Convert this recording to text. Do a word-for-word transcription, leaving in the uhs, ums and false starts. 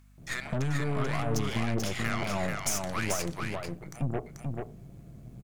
How do I count, like, like,